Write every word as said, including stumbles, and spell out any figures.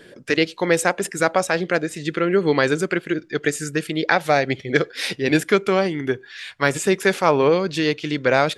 Eu teria que começar a pesquisar passagem pra decidir pra onde eu vou, mas antes eu, prefiro, eu preciso definir a vibe, entendeu? E é nisso que eu tô ainda. Mas isso aí que você falou, de equilibrar, acho